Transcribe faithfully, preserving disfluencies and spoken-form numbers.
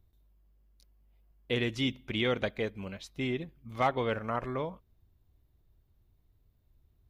Elegit prior d'aquest monestir, va governar-lo